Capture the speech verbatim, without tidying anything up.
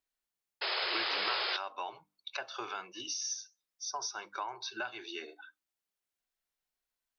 Rue du Margraban, quatre-vingt-dix, cent cinquante La Rivière